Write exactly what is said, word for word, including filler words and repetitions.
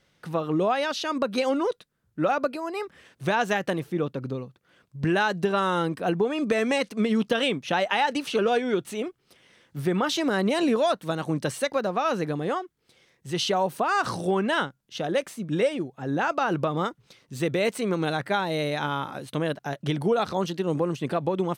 כבר לא היה שם בגאונות, לא היה בגאונים, ואז היה את הנפילות הגדולות. בלאד דרנק, אלבומים באמת מיותרים, שהיה עדיף שלא היו יוצאים, ומה שמעניין לראות, ואנחנו נתעסק בדבר הזה גם היום, זה שההופעה האחרונה שאלכסי בליו עלה באלבמה, זה בעצם עם המלהקה, אה, זאת אומרת, הגלגול האחרון של טילון בונום, שנקרא בודום אף